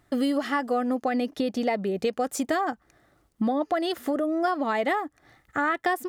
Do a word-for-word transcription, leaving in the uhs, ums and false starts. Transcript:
विवाह गर्नुपर्ने केटीलाई भेटेपछि त म पनि फुरुङ्ग भएर आकाशमा